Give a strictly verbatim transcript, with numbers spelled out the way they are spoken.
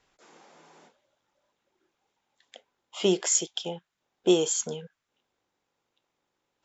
фиксики песни